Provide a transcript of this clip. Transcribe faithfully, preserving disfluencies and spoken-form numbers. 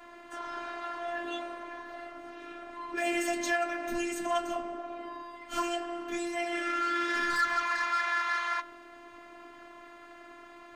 Ladies and gentlemen, please welcome Hot Beat.